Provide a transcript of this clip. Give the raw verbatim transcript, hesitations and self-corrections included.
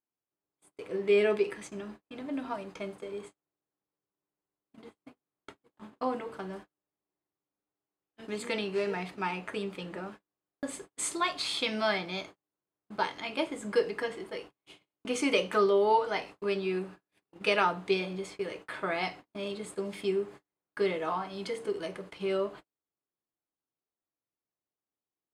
Just take a little bit because you know, you never know how intense that is. And just like, oh, no color. Okay. I'm just gonna go in my, my clean finger. There's a slight shimmer in it, but I guess it's good because it's like, gives you that glow like when you get out of bed and you just feel like crap and you just don't feel good at all and you just look like a pale